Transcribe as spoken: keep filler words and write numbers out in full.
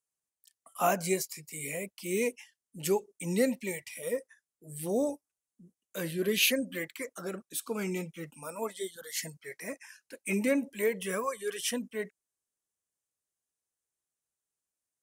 आज ये स्थिति है कि जो इंडियन प्लेट है वो यूरेशियन प्लेट के, अगर इसको मैं इंडियन प्लेट मानूं और ये यूरेशियन प्लेट है, तो इंडियन प्लेट जो है वो यूरेशियन प्लेट